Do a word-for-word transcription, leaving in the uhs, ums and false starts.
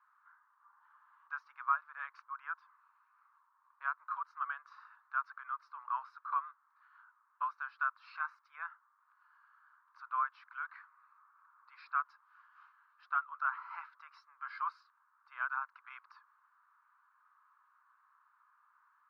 Dass die Gewalt wieder explodiert. Wir hatten einen kurzen Moment dazu genutzt, um rauszukommen aus der Stadt Shastir, zu Deutsch Glück. Die Stadt stand unter heftigsten Beschuss. Die Erde hat gebebt.